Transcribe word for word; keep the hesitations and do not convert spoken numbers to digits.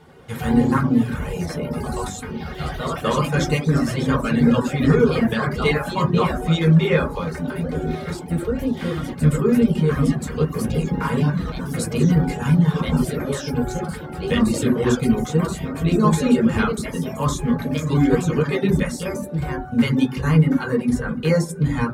Auf eine lange Reise in den Osten. Dort verstecken sie sich auf einem noch viel höheren Berg, der von noch viel mehr Wolken eingehüllt ist. Im Frühling kehren sie zurück und legen Eier, aus denen kleine Hammerfliegen schlüpfen. Wenn diese groß genug sind, fliegen auch sie im Herbst in den Osten und im Frühjahr zurück in den Westen. Wenn die Kleinen allerdings am ersten Herbst